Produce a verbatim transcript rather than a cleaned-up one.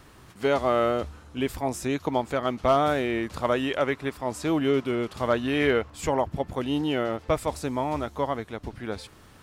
vers euh, les Français, comment faire un pas et travailler avec les Français au lieu de travailler euh, sur leur propre ligne, euh, pas forcément en accord avec la population.